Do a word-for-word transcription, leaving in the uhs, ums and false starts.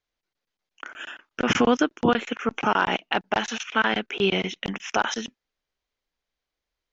Before the boy could reply, a butterfly appeared and fluttered